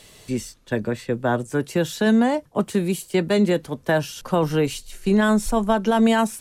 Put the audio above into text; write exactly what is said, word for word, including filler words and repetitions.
z czego się bardzo cieszymy. Oczywiście będzie to też korzyść finansowa dla miasta.